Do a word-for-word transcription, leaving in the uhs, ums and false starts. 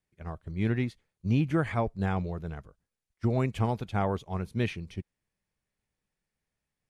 and our communities need your help now more than ever. Join Tunnel to Towers on its mission to